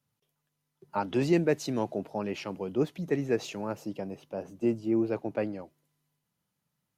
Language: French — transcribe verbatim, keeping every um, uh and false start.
Un deuxième bâtiment comprend les chambres d'hospitalisation ainsi qu'un espace dédié aux accompagnants.